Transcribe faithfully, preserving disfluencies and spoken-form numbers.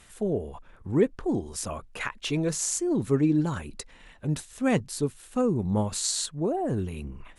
four ripples are catching a silvery light, and threads of foam are swirling